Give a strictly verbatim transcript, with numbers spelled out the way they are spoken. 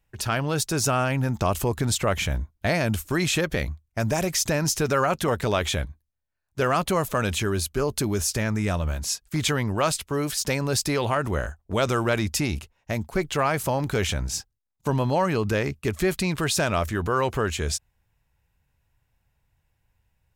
Timeless design and thoughtful construction, and free shipping, and that extends to their outdoor collection. Their outdoor furniture is built to withstand the elements, featuring rust-proof stainless steel hardware, weather-ready teak, and quick-dry foam cushions. For Memorial Day, get fifteen percent off your Burrow purchase